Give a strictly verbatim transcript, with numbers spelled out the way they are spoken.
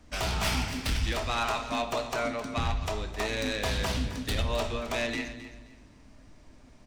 De farrafa botando pra poder. Terror dos melis.